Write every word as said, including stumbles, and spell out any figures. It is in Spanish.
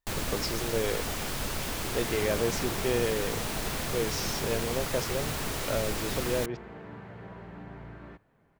Entonces le, le llegué a decir que pues en una ocasión uh, yo solía